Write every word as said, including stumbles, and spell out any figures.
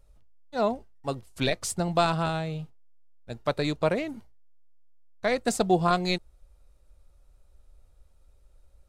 you know, mag-flex ng bahay. Nagpatayo pa rin. Kahit nasa buhangin,